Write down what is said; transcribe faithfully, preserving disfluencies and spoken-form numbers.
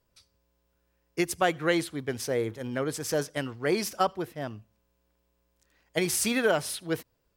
It's by grace we've been saved. And notice it says, and raised up with him. And he seated us with